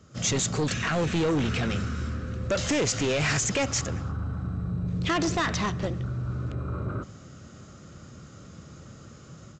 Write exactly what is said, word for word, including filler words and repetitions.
creatures called alveoli come in. But first the air has to get to them. How does that happen?